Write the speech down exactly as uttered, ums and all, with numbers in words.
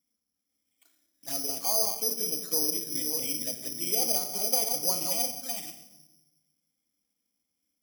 Now, the car officer took authority to maintain that the D M, and after the fact of one hand,